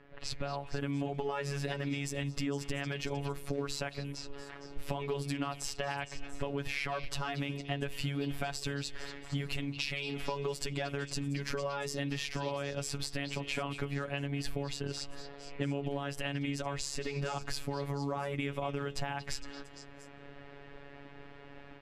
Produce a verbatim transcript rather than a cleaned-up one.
Spell that immobilizes enemies and deals damage over four seconds. Fungals do not stack, but with sharp timing and a few infestors, you can chain fungals together to neutralize and destroy a substantial chunk of your enemy's forces. Immobilized enemies are sitting ducks for a variety of other attacks.